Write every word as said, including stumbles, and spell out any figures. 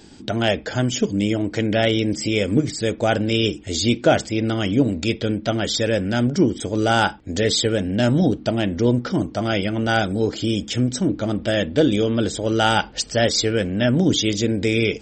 Tanga Kamshuk Niong Kandayin Sia Mukse Kwarni, Jikarsi Nang Yung Gitun Tanga Shara Namju Tsula, Dreshivan Namu Tanga Dromkang Tanga Yangna Ngohi Chimtsung Kanta Dalyomal Sola, Stashivan Namu Shijindi.